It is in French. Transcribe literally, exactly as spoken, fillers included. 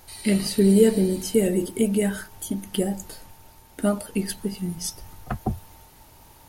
Elle se lia d'amitié avec Edgar Tytgat, peintre expressionniste.